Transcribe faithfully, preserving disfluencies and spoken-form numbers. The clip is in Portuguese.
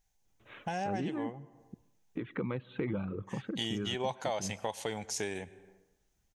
É, é de Aí, né? boa. Ele fica mais sossegado, com E certeza, de com local, assim, certeza. qual foi um que você